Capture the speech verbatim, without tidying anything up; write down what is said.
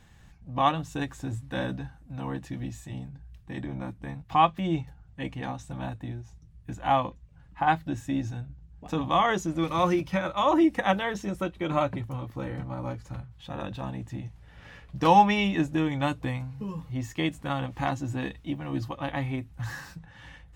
Bottom six is dead, nowhere to be seen. They do nothing. Poppy, aka Austin Matthews, is out half the season. Wow. Tavares is doing all he can. All he can. I've never seen such good hockey from a player in my lifetime. Shout out Johnny T. Domi is doing nothing. Ooh. He skates down and passes it, even though he's like I hate.